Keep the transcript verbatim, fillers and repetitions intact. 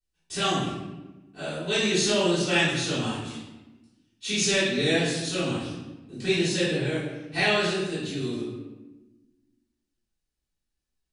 Tell me, uh, when you sold this land for so much? She said, yes, so much. And Peter said to her, how is it that you